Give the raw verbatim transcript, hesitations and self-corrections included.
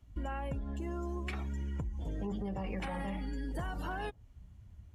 Like you. Thinking about your brother.